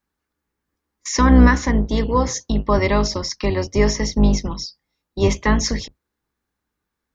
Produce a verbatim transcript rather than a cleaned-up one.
Son más antiguos y poderosos que los dioses mismos, y están sujetos a la voluntad.